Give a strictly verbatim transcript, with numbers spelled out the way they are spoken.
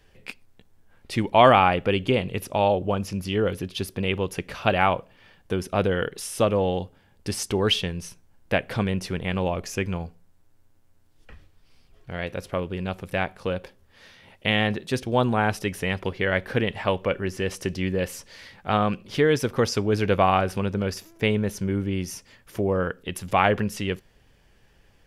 to our eye, but again, it's all ones and zeros. It's just been able to cut out those other subtle distortions that come into an analog signal. All right, that's probably enough of that clip. And just one last example here. I couldn't help but resist to do this. Um, here is, of course, The Wizard of Oz, one of the most famous movies for its vibrancy of